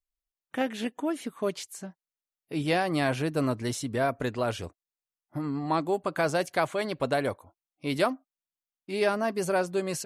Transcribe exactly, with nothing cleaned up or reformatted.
«Как же кофе хочется!» Я неожиданно для себя предложил. «Могу показать кафе неподалеку. Идем?» И она без раздумий